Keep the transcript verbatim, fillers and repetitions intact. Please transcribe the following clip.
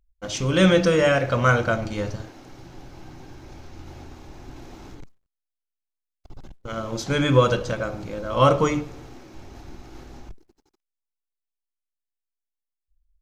शोले में तो यार कमाल काम किया था। हाँ, उसमें भी बहुत अच्छा काम किया था। और कोई?